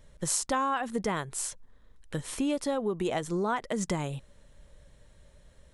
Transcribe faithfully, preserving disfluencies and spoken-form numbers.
the star of the dance. The theatre will be as light as day.